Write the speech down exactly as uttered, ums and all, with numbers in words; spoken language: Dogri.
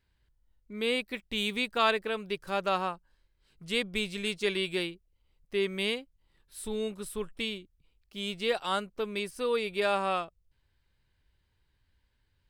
में इक टी वी कार्यक्रम दिक्खा दा हा जे बिजली चली गेई ते में सूंक सु'ट्टी की जे अंत मिस होई गेआ हा।